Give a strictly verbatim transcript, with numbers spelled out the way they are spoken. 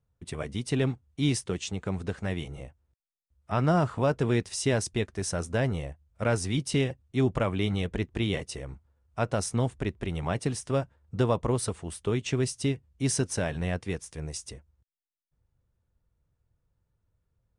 путеводителем и источником вдохновения. Она охватывает все аспекты создания, развития и управления предприятием, от основ предпринимательства до вопросов устойчивости и социальной ответственности.